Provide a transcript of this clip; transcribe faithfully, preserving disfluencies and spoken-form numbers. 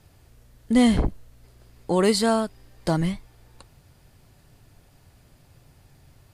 ねえ、俺じゃダメ？